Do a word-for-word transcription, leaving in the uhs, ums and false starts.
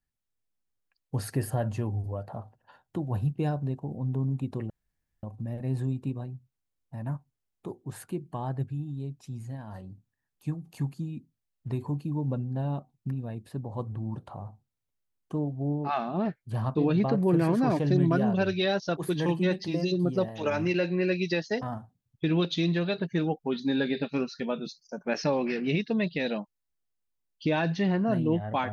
उसके साथ जो हुआ था। तो वहीं पे आप देखो उन दोनों की तो लव मैरिज हुई थी भाई, है ना। तो उसके बाद भी ये चीजें आई, क्यों? क्योंकि देखो कि वो बंदा अपनी वाइफ से बहुत दूर था। तो वो हाँ, यहाँ तो पे वही तो बात बोल फिर रहा से हूँ ना, सोशल फिर मन मीडिया आ भर गई। गया, सब उस कुछ हो लड़की गया, ने चीजें क्लेम किया मतलब है ये। पुरानी लगने लगी जैसे। हाँ फिर वो चेंज हो गया तो फिर वो खोजने लगे, तो फिर उसके बाद उसके साथ वैसा हो गया। यही तो मैं कह रहा हूँ कि आज जो है ना, नहीं लोग यार।